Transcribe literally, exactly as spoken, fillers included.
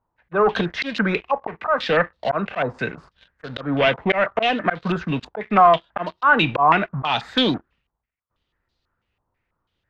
there will continue to be upward pressure on prices. For W Y P R and my producer Luke Spicknall, I'm Anirban Basu.